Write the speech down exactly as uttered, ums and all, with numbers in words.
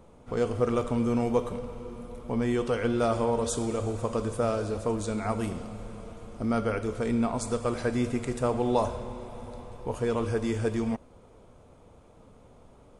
ويغفر لكم ذنوبكم، ومن يطع الله ورسوله فقد فاز فوزا عظيما. أما بعد، فإن أصدق الحديث كتاب الله، وخير الهدي هدي محمد